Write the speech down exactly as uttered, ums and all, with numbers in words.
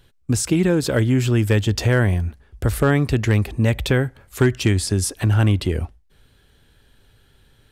Mosquitoes are usually vegetarian, preferring to drink nectar, fruit juices, and honeydew.